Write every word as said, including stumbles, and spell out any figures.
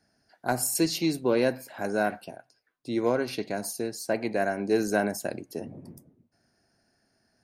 از سه چیز باید حذر کرد: دیوار شکسته، سگ درنده، زن سلیطه.